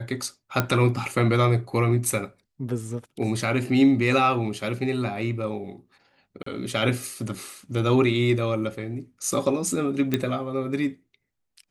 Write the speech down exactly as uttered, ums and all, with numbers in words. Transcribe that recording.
يكسب حتى لو انت حرفيا بعيد عن الكورة مية سنة، بالظبط. ومش عارف مين بيلعب ومش عارف مين اللعيبة ومش عارف ده, ده دوري ايه ده ولا فاهمني، بس هو خلاص، ده مدريد بتلعب، انا مدريد.